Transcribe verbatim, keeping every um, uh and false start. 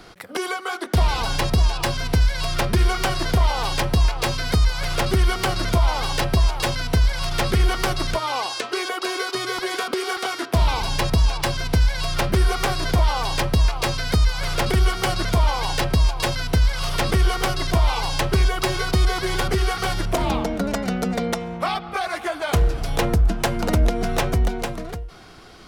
Bilemedik pa, bilemedik pa, bilemedik pa, bilemedik pa, bile bile bile bile bilemedik pa, bilemedik pa, bilemedik pa, bilemedik pa, bile bile bile bile bilemedik pa. Hep berekelde.